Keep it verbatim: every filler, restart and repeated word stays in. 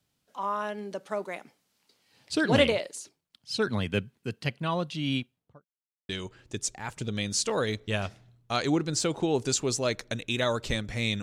on the program. Certainly. What it is. Certainly. The the technology part that's after the main story. Yeah. Uh, it would have been so cool if this was like an eight-hour campaign